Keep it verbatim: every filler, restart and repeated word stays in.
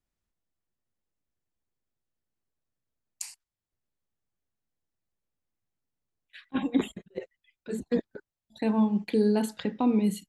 Ah oui, c'est vrai. Parce que frère en classe prépa, mais c'est